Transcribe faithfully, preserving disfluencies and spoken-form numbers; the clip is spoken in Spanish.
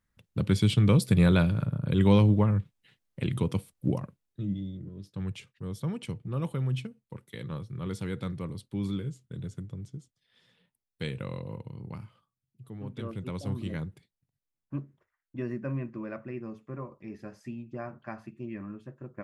La PlayStation dos tenía la, el God of War. El God of War. Y me gustó mucho. Me gustó mucho. No lo jugué mucho porque no, no le sabía tanto a los puzzles en ese entonces. Pero, wow. Cómo te Yo sí enfrentabas a un también. gigante. Yo sí también tuve la Play dos, pero esa sí ya casi que yo no lo sé, creo que